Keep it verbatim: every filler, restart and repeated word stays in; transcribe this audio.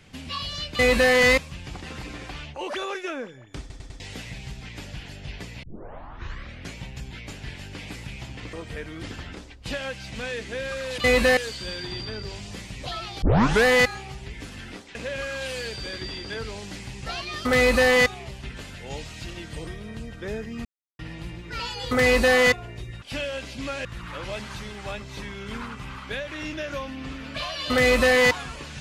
Mayday! Okawari! Catch my head! Berry melon! Berry melon! Mayday! Berry! Mayday! Catch my one two one two berry melon! Mayday!